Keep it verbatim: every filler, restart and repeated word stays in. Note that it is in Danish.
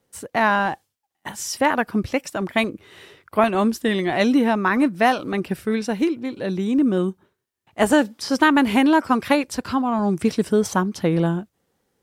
er, er svært og komplekst omkring grøn omstilling og alle de her mange valg, man kan føle sig helt vildt alene med. Altså, så snart man handler konkret, så kommer der nogle virkelig fede samtaler.